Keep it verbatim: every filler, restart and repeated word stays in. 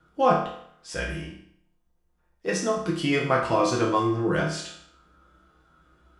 "What?" said he. "Is not the key of my closet among the rest?"